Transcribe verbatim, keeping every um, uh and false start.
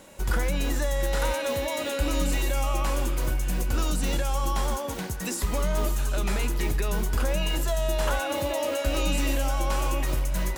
Crazy. I don't wanna lose it all, lose it all. This world will make you go crazy.